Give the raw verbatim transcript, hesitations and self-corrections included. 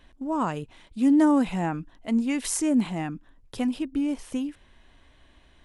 Why, you know him, and you've seen him. Can he be a thief?